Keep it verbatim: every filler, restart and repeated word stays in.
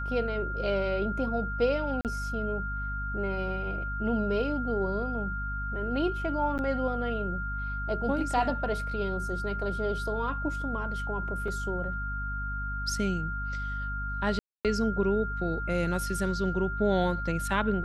porque, né, é, interromper um ensino, né, no meio do ano, né, nem chegou no meio do ano ainda, é complicada é. para as crianças, né, que elas já estão acostumadas com a professora. Sim. A gente fez um grupo, é, nós fizemos um grupo ontem, sabe? Um